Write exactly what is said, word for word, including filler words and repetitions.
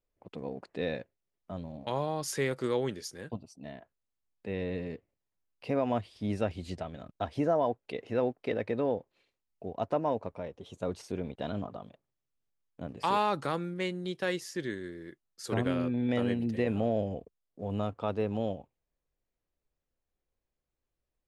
ことが多くて、あの、ああ、制約が多いんですね。そうですね。で、競馬はまあ膝、肘ダメなんあ、膝は OK。膝は OK だけど、こう頭を抱えて膝打ちするみたいなのはダメなんですよ。ああ、顔面に対する、それ顔がダメみ面でたいな。も、お腹でも、